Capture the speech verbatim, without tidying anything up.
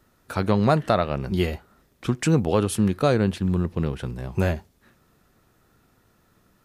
가격만 따라가는. 예. 둘 중에 뭐가 좋습니까? 이런 질문을 보내오셨네요. 네.